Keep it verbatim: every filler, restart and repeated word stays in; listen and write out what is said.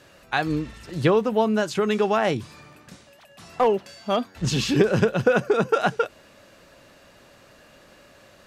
Um, you're the one that's running away. Oh, huh?